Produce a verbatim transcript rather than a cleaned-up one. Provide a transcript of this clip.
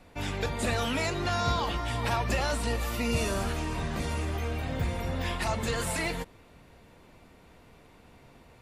But tell me now, how does it feel? How does it